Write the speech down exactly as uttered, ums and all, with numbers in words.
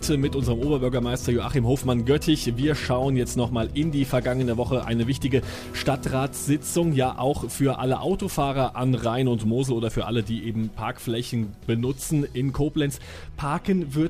mit unserem Oberbürgermeister Joachim Hofmann-Göttich. Wir schauen jetzt nochmal in die vergangene Woche. Eine wichtige Stadtratssitzung, ja auch für alle Autofahrer an Rhein und Mosel oder für alle, die eben Parkflächen benutzen in Koblenz. Parken wird